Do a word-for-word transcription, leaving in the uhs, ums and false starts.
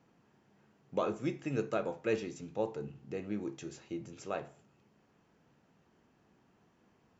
But if we think the type of pleasure is important, then we would choose Haydn's life.